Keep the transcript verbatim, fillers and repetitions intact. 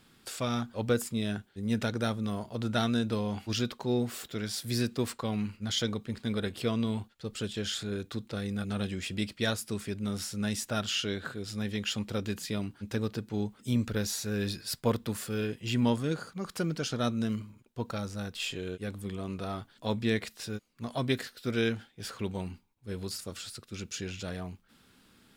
Trwa obecnie nie tak dawno oddany do użytku, który jest wizytówką naszego pięknego regionu. To przecież tutaj narodził się Bieg Piastów, jedna z najstarszych, z największą tradycją tego typu imprez, sportów zimowych. No, chcemy też radnym pokazać, jak wygląda obiekt. No, obiekt, który jest chlubą województwa. Wszyscy, którzy przyjeżdżają,